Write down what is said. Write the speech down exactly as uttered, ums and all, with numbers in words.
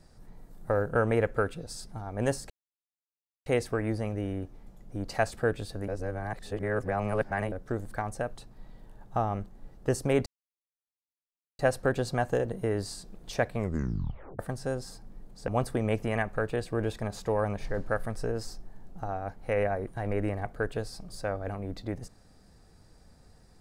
or, or made a purchase. Um, in this case, we're using the, the test purchase of the as an actually here a proof of concept. Um, this made test purchase method is checking the preferences. So once we make the in-app purchase, we're just going to store in the shared preferences, uh, hey, I, I made the in-app purchase, so I don't need to do this